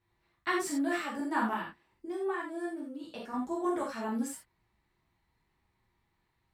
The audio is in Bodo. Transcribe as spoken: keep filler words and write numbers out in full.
आं सोंनो हागोन नामा नों मानो नोंनि एकाउन्टखौ बन्द खालामनो